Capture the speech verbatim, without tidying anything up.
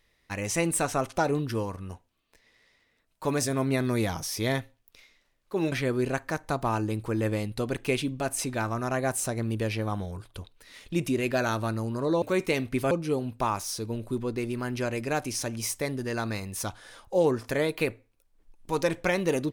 senza saltare un giorno. Come se non mi annoiassi, eh. Comunque facevo il raccattapalle in quell'evento perché ci bazzicava una ragazza che mi piaceva molto. Lì ti regalavano un orologio. A quei tempi facevo un pass con cui potevi mangiare gratis agli stand della mensa, oltre che poter prendere tutti